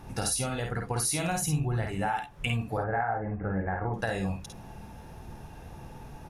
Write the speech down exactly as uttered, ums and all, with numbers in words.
situación le proporciona singularidad encuadrada dentro de la ruta de Don Quijote.